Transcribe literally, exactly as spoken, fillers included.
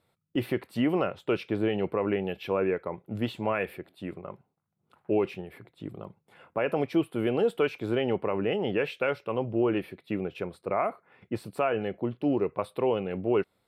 Эффективно с точки зрения управления человеком? Весьма эффективно. Очень эффективно. Поэтому чувство вины с точки зрения управления, я считаю, что оно более эффективно, чем страх. И социальные культуры, построенные больше